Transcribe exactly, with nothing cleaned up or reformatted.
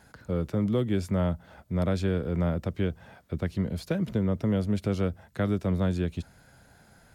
Ten blog jest na, na razie na etapie takim wstępnym, natomiast myślę, że każdy tam znajdzie jakieś